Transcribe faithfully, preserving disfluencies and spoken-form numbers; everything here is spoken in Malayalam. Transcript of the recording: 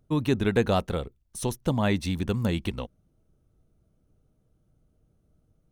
ആരോഗ്യദൃഢഗാത്രർ സ്വസ്ഥമായ ജീവിതം നയിക്കുന്നു